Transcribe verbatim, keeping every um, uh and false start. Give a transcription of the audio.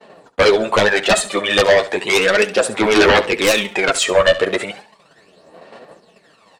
Poi comunque avete già sentito mille volte che avrete già sentito mille volte che è l'integrazione per definizione